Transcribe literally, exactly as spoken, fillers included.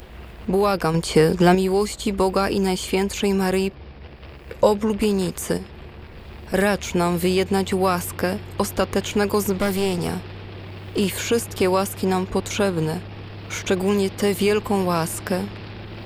Błagam Cię, dla miłości Boga i Najświętszej Maryi Oblubienicy, racz nam wyjednać łaskę ostatecznego zbawienia i wszystkie łaski nam potrzebne, szczególnie tę wielką łaskę,